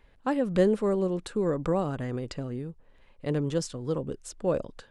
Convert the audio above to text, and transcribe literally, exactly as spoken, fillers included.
I have been for a little tour abroad, I may tell you, and am just a little bit spoilt.